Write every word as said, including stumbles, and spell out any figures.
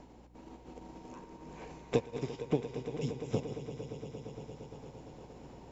Так ты кто, тупица?